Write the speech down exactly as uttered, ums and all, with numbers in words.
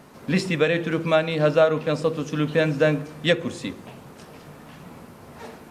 لیستی بەرەی تورکمانی هەزار و پێنج سەد و چل و پێنج دەنگ یەک کورسی